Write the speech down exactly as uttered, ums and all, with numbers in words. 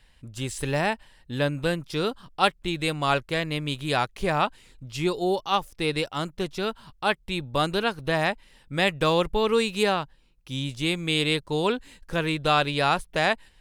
जिसलै लंदन च हट्टी दे मालकै ने मिगी आखेआ जे ओह् हफ्ते दे अंत च हट्टी बंद रखदा ऐ, में डौर-भौर होई गेआ की जे मेरे कोल खरीदारी आस्तै